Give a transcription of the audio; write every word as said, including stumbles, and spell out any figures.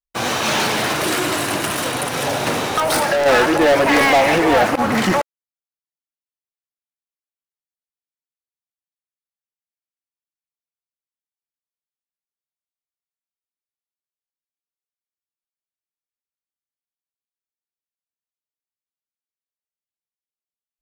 เออพี่เดียมายืนบังให้พี่เดีย